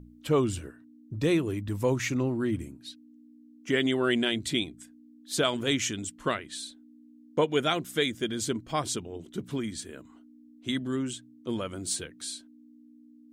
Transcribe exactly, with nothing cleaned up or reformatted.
Tozer, Daily Devotional Readings. January nineteenth, Salvation's Price. But without faith it is impossible to please Him. Hebrews eleven six.